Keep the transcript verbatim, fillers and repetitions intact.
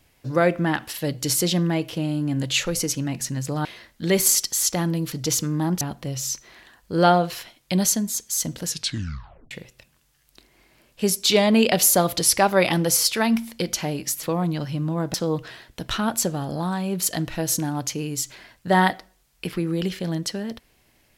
roadmap for decision making and the choices he makes in his life. List standing for dismantle out this. Love, innocence, simplicity, truth. His journey of self-discovery and the strength it takes for, and you'll hear more about the parts of our lives and personalities that, if we really feel into it,